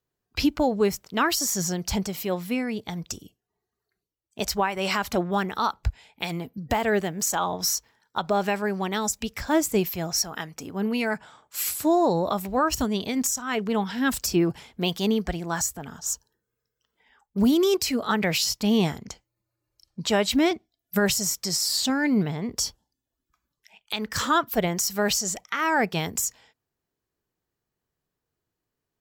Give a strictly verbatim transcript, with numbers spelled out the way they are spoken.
people with narcissism tend to feel very empty. It's why they have to one-up and better themselves above everyone else because they feel so empty. When we are full of worth on the inside, we don't have to make anybody less than us. We need to understand judgment versus discernment and confidence versus arrogance